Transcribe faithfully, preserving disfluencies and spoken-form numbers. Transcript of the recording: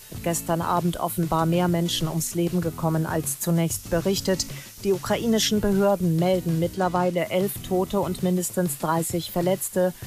Gestern Abend offenbar mehr Menschen ums Leben gekommen als zunächst berichtet. Die ukrainischen Behörden melden mittlerweile elf Tote und mindestens dreißig Verletzte.